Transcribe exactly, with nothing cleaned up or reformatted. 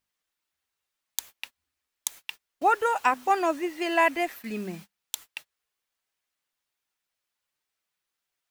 Wodo akpono vivi la ɖe fli me.